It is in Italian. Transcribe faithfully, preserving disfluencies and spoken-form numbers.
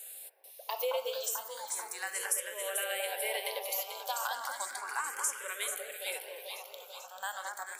avere degli spunti al di là della scuola e avere delle possibilità anche controllate sicuramente, perché non hanno l'età per